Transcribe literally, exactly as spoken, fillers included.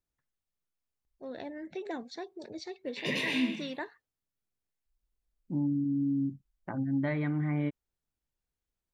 Ừ, em thích đọc sách, những cái sách về sách tranh gì đó. Ừm, dạo gần đây em hay